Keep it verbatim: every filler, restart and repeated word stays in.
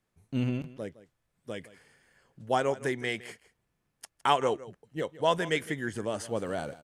Mm-hmm. Like, like, why don't they make out? You know, why don't they make figures of us while they're at it?